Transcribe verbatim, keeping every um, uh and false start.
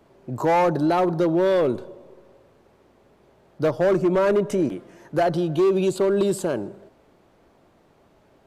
God loved the world, the whole humanity, that he gave his only Son.